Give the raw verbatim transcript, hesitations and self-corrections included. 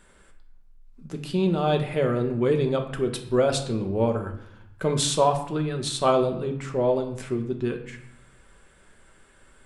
The keen-eyed heron, wading up to its breast in the water, comes softly and silently trawling through the ditch.